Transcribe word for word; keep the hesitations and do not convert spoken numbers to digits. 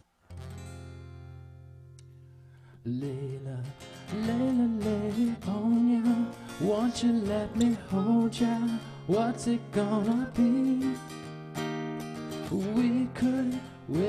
Layla, Layla, lay on ya. Won't you let me hold ya? What's it gonna be? We could